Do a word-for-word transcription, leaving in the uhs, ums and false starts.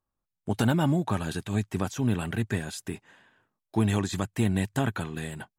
Mutta nämä muukalaiset ohittivat Sunilan ripeästi, kuin he olisivat tienneet tarkalleen,